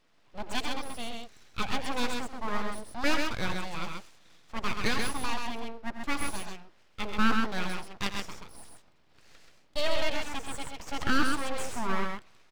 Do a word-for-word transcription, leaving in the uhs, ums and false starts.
legitimacy, and international borders much earlier for their isolating, repressive, and marginalizing access. Illiteracy should also ensure